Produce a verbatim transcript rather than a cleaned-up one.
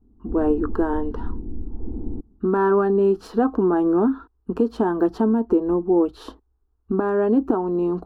bwa Uganda. Marwa neekira kumanywa nk'ekyanga ky'amate n'obwoki. Marwa n'etawuni